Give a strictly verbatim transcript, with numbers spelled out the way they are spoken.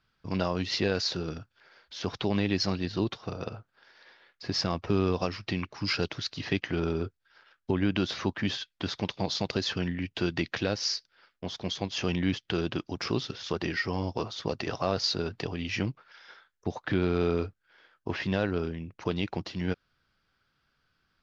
On a réussi à se, se retourner les uns les autres. euh, c'est c'est un peu rajouter une couche à tout ce qui fait que le, au lieu de se focus, de se concentrer sur une lutte des classes, on se concentre sur une lutte de autre chose, soit des genres, soit des races, euh, des religions, pour que, au final, euh, une poignée continue